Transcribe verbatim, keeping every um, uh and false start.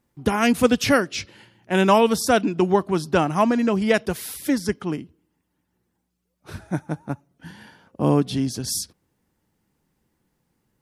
dying for the church. And then all of a sudden, the work was done. How many know he had to physically? Oh, Jesus.